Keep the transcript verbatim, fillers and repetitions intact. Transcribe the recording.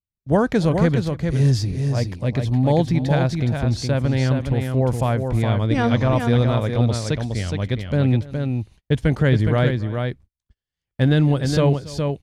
Work is okay, work but is okay, busy. busy. Like, like, like it's multitasking, multitasking from seven a.m. till four or five p.m. I think yeah, I got yeah, off the other night like almost six p.m. Like it's been, it's been, it's been crazy, right? Crazy, right? And then, what, and so, then, so